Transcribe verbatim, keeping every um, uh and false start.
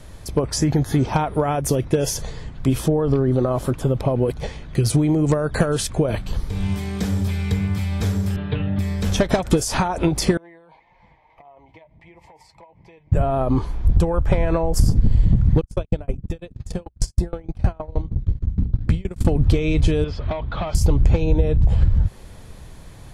this book so you can see hot rods like this before they're even offered to the public, because we move our cars quick. Check out this hot interior. Um, you got beautiful sculpted um, door panels. Looks like an I Did It tilt steering column. Beautiful gauges, all custom painted.